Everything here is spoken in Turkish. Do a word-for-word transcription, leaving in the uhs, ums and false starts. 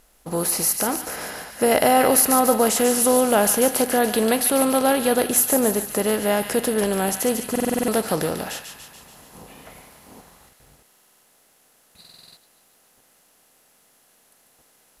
bu sistem. Ve eğer o sınavda başarısız olurlarsa ya tekrar girmek zorundalar ya da istemedikleri veya kötü bir üniversiteye gitmek zorunda kalıyorlar.